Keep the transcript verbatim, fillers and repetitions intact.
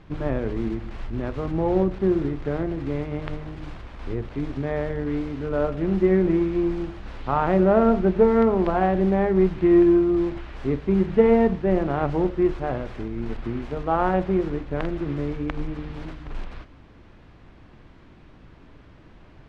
married, never more to return again. If he's married, love him dearly. I love the girl that he married to. If he's dead, then I hope he's happy. If he's alive, he'll return to me.